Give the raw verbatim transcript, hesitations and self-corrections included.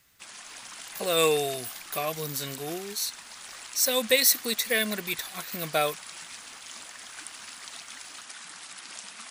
Hello, goblins and ghouls. So basically today I'm going to be talking about